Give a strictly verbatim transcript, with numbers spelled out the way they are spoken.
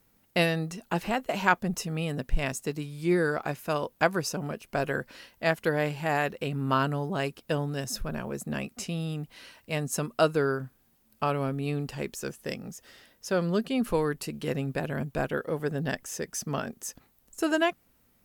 And I've had that happen to me in the past. At a year, I felt ever so much better after I had a mono-like illness when I was nineteen and some other autoimmune types of things. So I'm looking forward to getting better and better over the next six months. So the next